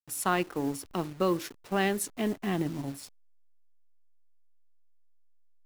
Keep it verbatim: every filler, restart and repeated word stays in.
cycles of both plants and animals.